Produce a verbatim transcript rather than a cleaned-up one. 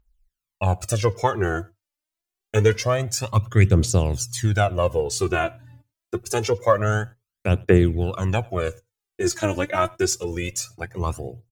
uh, potential partner, and they're trying to upgrade themselves to that level so that the potential partner that they will end up with is kind of like at this elite like level.